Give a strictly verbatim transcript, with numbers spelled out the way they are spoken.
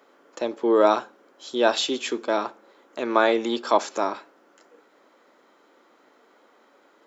Tempura, Hiyashi Chuka and Maili Kofta